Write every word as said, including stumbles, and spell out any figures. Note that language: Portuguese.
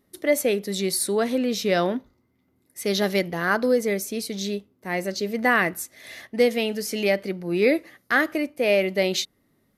os preceitos de sua religião, seja vedado o exercício de tais atividades, devendo-se-lhe atribuir, a critério da instituição,